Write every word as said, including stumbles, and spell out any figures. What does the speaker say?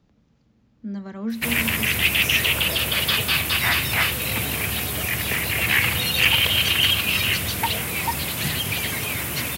Новорожденный космос.